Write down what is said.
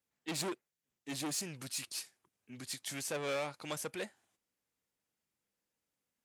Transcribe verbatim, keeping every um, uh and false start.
Et je et j'ai aussi une boutique. Une boutique, tu veux savoir comment ça s'appelait?